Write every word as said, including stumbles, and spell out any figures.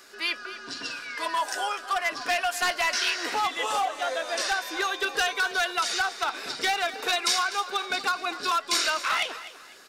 Como Hulk con el pelo Saiyajin. ¡Gilipollas, de verdad! Si hoy yo te gano en la plaza, que eres peruano, pues me cago en toda tu raza. ¡Ay!